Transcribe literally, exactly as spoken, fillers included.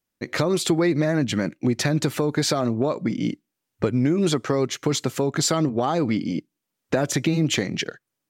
When it comes to weight management, we tend to focus on what we eat, but Noom's approach puts the focus on why we eat. That's a game changer.